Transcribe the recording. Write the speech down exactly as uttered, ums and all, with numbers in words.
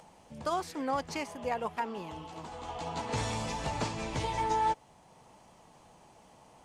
Dos noches de alojamiento.